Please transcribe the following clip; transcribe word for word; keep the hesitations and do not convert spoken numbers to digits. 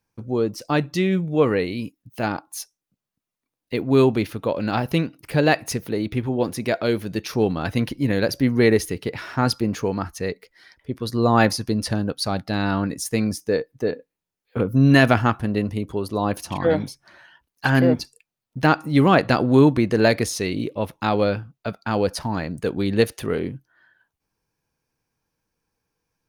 Would. I do worry that it will be forgotten. I think collectively people want to get over the trauma. I think, you know, let's be realistic. It has been traumatic. People's lives have been turned upside down. It's things that that have never happened in people's lifetimes. True. And True. that you're right, that will be the legacy of our of our time that we lived through.